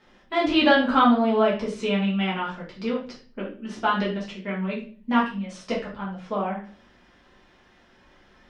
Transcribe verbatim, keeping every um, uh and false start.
And he'd uncommonly like to see any man offer to do it, responded Mister Grimwig, knocking his stick upon the floor.